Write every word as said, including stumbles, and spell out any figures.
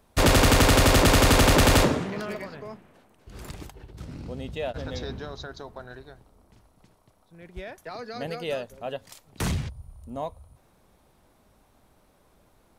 वो नीचे आते हैं। छेद जो साइड से ओपन है, ठीक है। नेट किया है? जाओ जाओ मैंने किया है, आजा। नॉक